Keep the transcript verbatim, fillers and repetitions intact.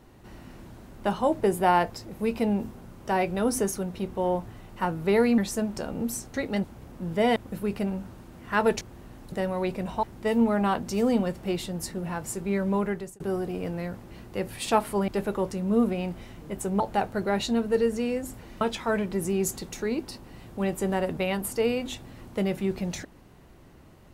The hope is that if we can diagnose this when people have very minor symptoms, treatment, then if we can have a then where we can halt, then we're not dealing with patients who have severe motor disability and they're they have shuffling, difficulty moving. It's a that progression of the disease, much harder disease to treat when it's in that advanced stage than if you can treat